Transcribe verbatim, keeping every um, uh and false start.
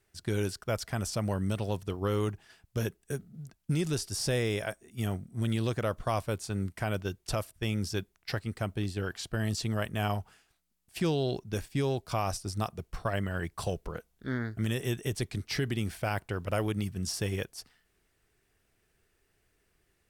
as good. It's, that's kind of somewhere middle of the road. But uh, needless to say, you know, when you look at our profits and kind of the tough things that trucking companies are experiencing right now, fuel, the fuel cost is not the primary culprit. Mm. I mean, it, it's a contributing factor, but I wouldn't even say it's